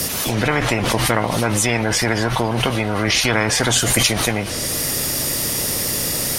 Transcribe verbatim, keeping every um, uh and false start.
In breve tempo però l'azienda si rese conto di non riuscire a essere sufficientemente